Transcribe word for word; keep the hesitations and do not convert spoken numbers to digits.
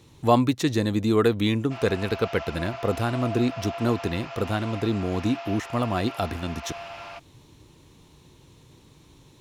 വമ്പിച്ച ജനവിധിയോടെ വീണ്ടും തെരഞ്ഞെടുക്കപ്പെട്ടതിന് പ്രധാനമന്ത്രി ജുഗ്നൗത്തിനെ പ്രധാനമന്ത്രി മോദി ഊഷ്മളമായി അഭിനന്ദിച്ചു.